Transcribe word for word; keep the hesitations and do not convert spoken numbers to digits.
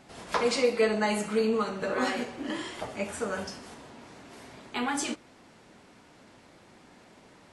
Make sure you get a nice green one though. Right. Excellent. And once you